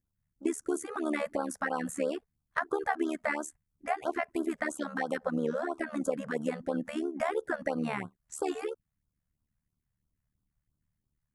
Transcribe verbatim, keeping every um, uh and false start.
Diskusi mengenai transparansi, akuntabilitas, dan efektivitas lembaga pemilu akan menjadi bagian penting dari kontennya. Seiring